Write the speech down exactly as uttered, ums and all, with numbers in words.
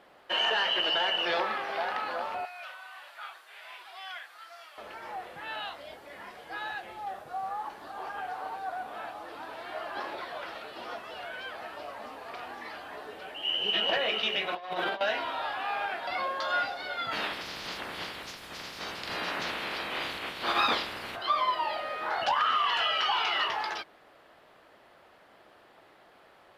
Sack in the backfield. Dupay keeping the ball away.